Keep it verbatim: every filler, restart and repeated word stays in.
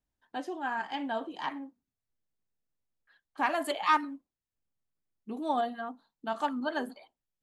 Nói chung là em nấu thì ăn khá là dễ ăn. Đúng rồi, nó nó còn rất là dễ.